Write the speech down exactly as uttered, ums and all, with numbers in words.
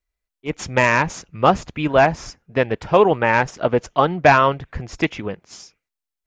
Its mass must be less than the total mass of its unbound constituents.